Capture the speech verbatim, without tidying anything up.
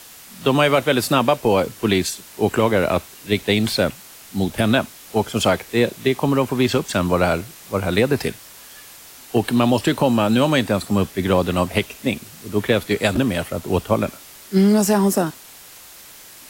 De har ju varit väldigt snabba på polis och åklagare att rikta in sig mot henne. Och som sagt, det, det kommer de få visa upp sen vad det, här, vad det här leder till. Och man måste ju komma, nu har man inte ens kommit upp i graden av häktning. Och då krävs det ju ännu mer för att åtala henne. Mm, vad säger Hansa?